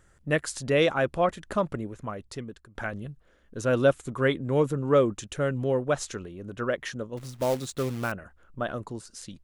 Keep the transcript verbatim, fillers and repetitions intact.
Next day I parted company with my timid companion, as I left the great northern road to turn more westerly in the direction of Osbaldistone Manor, my uncle's seat.